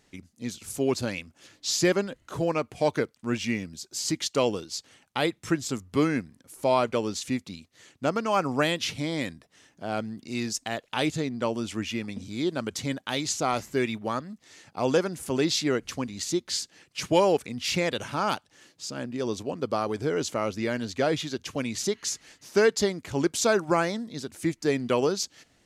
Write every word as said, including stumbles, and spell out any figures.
is fourteen. Seven Corner Pocket resumes, six dollars. Eight Prince of Boom, five dollars fifty. Number nine Ranch Hand um, is at eighteen dollars resuming here. Number ten A-Star thirty-one. eleven Felicia at twenty-six. twelve Enchanted Heart. Same deal as Wonderbar with her as far as the owners go. She's at twenty-six. thirteen Calypso Rain is at fifteen dollars.